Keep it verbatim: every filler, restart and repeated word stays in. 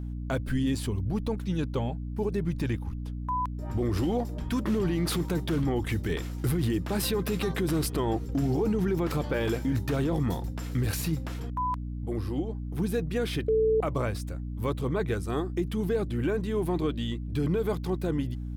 Appuyez sur le bouton clignotant pour débuter l'écoute. Bonjour, toutes nos lignes sont actuellement occupées. Veuillez patienter quelques instants ou renouveler votre appel ultérieurement. Merci. Bonjour, vous êtes bien chez à Brest. Votre magasin est ouvert du lundi au vendredi de neuf heures trente à midi.